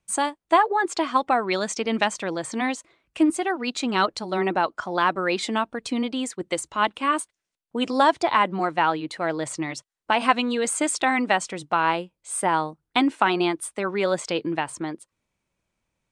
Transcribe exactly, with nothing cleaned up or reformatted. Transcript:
that wants to help our real estate investor listeners, consider reaching out to learn about collaboration opportunities with this podcast. We'd love to add more value to our listeners by having you assist our investors buy, sell, and finance their real estate investments.